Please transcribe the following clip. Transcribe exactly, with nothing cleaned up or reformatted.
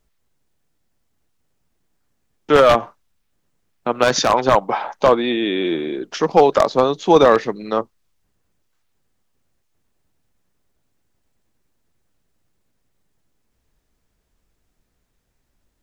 对啊，咱们来想想吧，到底之后打算做点什么呢？